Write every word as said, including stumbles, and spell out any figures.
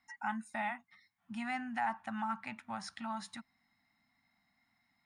unfair, given that the market was closed to